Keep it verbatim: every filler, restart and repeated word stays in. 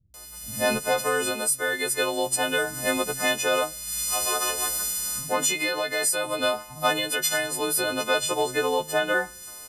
And the peppers and asparagus get a little tender, and with the pancetta, once you get, like I said, when the onions are translucent and the vegetables get a little tender,